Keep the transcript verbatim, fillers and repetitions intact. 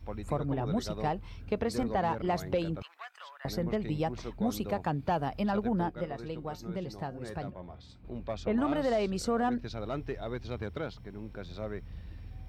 fórmula musical que presentará las veinticuatro horas del día música cantada en alguna de las lenguas del Estado español. El nombre de la emisora... A veces adelante, a veces hacia atrás, que nunca se sabe